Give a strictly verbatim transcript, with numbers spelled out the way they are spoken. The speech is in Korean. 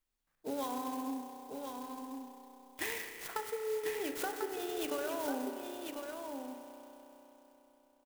우와, 우와. 사진 육삼 분이 이거요.